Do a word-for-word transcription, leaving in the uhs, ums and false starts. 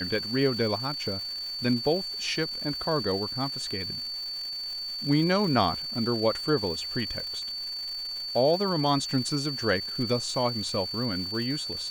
at Rio de la Hacha, then both ship and cargo were confiscated. We know not under what frivolous pretext. All the remonstrances of Drake, who thus saw himself ruined, were useless.